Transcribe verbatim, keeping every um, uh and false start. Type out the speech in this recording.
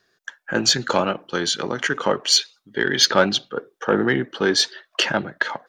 Henson Conant plays electric harps, various kinds, but primarily plays Camac harp.